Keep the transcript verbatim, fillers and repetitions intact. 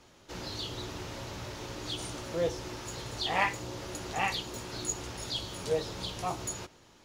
Chris. Ah. Ah. Chris. Come.